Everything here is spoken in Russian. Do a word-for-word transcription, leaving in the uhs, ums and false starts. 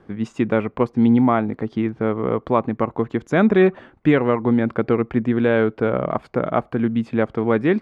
ввести даже просто минимальные какие-то платные парковки в центре. Первый аргумент, который предъявляют авто, автолюбители, автовладельцы,